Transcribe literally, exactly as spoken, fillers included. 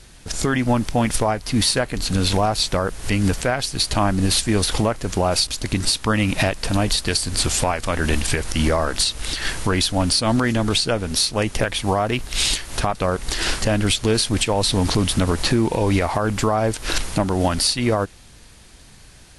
thirty-one point five two seconds in his last start, being the fastest time in this field's collective last stick in sprinting at tonight's distance of five hundred fifty yards. Race one summary: number seven, Slatex Roddy, top start. Tenders list, which also includes number two, Oya Hard Drive, number one, C R